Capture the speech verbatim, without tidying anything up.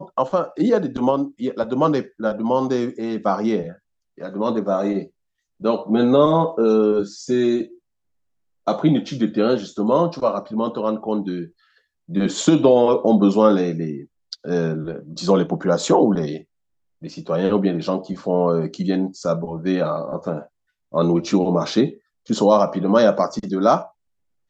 enfin, il y a des demandes, il y a, la demande est, la demande est, est variée. Hein. La demande est variée. Donc maintenant, euh, c'est après une étude de terrain, justement, tu vas rapidement te rendre compte de, de ce dont ont besoin les, les euh, disons, les populations ou les, les citoyens ou bien les gens qui font, euh, qui viennent s'abreuver en, enfin, en nourriture au marché. Tu sauras rapidement et à partir de là,